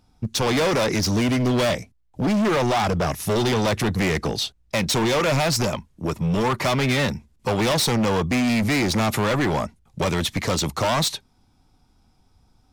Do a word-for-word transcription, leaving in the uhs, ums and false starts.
Toyota is leading the way. We hear a lot about fully electric vehicles, and Toyota has them, with more coming in. But we also know a B E V is not for everyone, whether it's because of cost,